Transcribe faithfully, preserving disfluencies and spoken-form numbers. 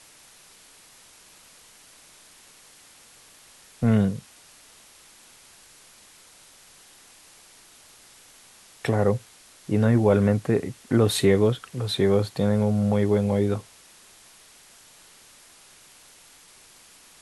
Mm, claro. Y no, igualmente los ciegos, los ciegos tienen un muy buen oído.